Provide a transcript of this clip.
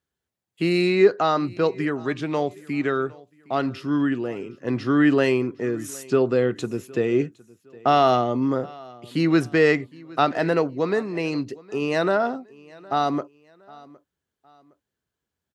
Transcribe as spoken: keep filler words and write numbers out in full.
He um, built the original theater on Drury Lane, and Drury Lane is still there to this day. Um, he was big. Um, and then a woman named Anna. Um,